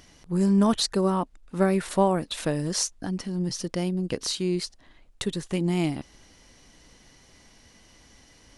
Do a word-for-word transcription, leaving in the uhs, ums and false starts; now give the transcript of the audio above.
We'll not go up very far at first until Mister Damon gets used to the thin air.